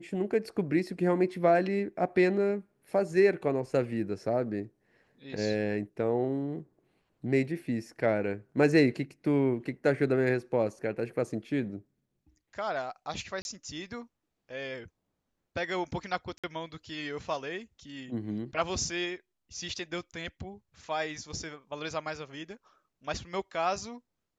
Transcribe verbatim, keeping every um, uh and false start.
nunca descobrisse o que realmente vale a pena fazer com a nossa vida, sabe? Isso. É, então, meio difícil, cara. Mas e aí, o que que tu, o que que tu achou da minha resposta, cara? Tu acha que faz sentido? Cara, acho que faz sentido. É, pega um pouquinho na contramão do que eu falei, que Uhum, pra você se estender o tempo faz você valorizar mais a vida, mas pro meu caso,